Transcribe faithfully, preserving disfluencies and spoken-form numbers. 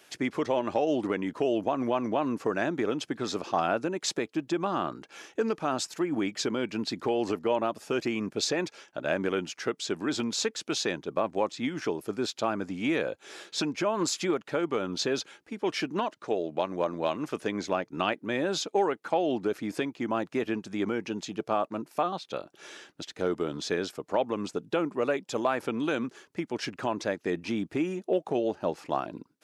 To be put on hold when you call one one one for an ambulance because of higher than expected demand. In the past three weeks, emergency calls have gone up thirteen percent and ambulance trips have risen six percent above what's usual for this time of the year. St John's Stuart Coburn says people should not call one one one for things like nightmares or a cold if you think you might get into the emergency department faster. Mister Coburn says for problems that don't relate to life and limb, people should contact their G P or call Healthline.